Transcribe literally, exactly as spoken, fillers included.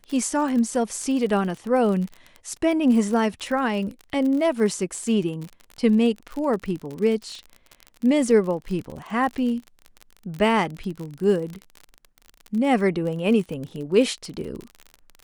He saw himself seated on a throne, spending his life trying, and never succeeding, to make poor people rich, miserable people happy, bad people good, never doing anything he wished to do.